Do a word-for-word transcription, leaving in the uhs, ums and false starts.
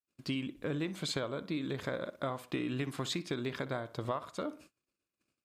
die uh, lymfecellen, die liggen, of die lymfocyten liggen daar te wachten.